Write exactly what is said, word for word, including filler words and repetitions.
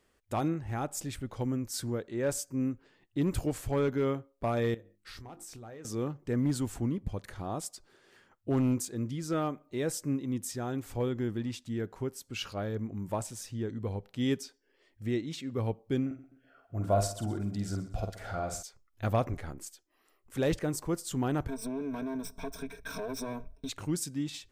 Dann herzlich willkommen zur ersten Intro-Folge bei Schmatz leise, der Misophonie-Podcast. Und in dieser ersten initialen Folge will ich dir kurz beschreiben, um was es hier überhaupt geht, wer ich überhaupt bin und was du in diesem Podcast erwarten kannst. Vielleicht ganz kurz zu meiner Person. Mein Name ist Patrick Krauser. Ich grüße dich